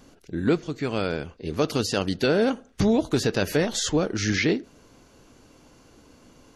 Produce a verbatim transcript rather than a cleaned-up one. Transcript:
le procureur et votre serviteur pour que cette affaire soit jugée